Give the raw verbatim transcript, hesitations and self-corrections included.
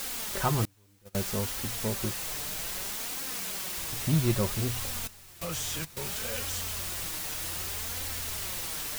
Kammern wurden bereits ausgebrochen. Die jedoch nicht. A simple test.